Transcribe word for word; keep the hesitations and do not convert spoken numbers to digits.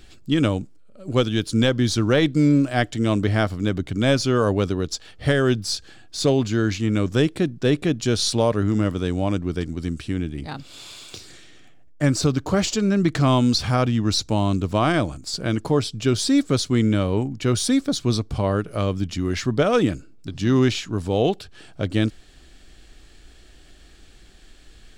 you know, whether it's Nebuzaradan acting on behalf of Nebuchadnezzar or whether it's Herod's soldiers, you know, they could they could just slaughter whomever they wanted with with impunity. Yeah. And so the question then becomes, how do you respond to violence? And of course, Josephus, we know, Josephus was a part of the Jewish rebellion, the Jewish revolt against